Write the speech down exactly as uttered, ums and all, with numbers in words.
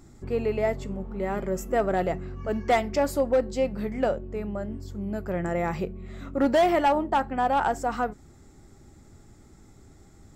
केलेल्या चिमुकल्या रस्त्यावर आल्या, पण त्यांच्या सोबत जे घडलं ते मन सुन्न करणारे आहे, हृदय हेलावून टाकणारा असा हा